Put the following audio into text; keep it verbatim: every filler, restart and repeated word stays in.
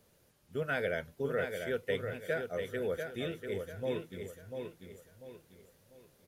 D'una gran correcció tècnica, el seu estil és molt íntim.